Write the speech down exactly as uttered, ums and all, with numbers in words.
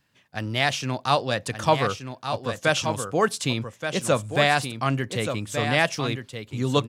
a national outlet to a cover outlet a professional cover sports team, professional it's a vast team. undertaking. It's a vast so naturally, undertaking. you look